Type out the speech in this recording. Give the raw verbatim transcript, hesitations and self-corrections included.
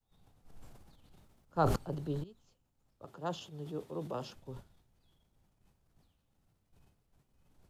Как отбелить покрашенную рубашку?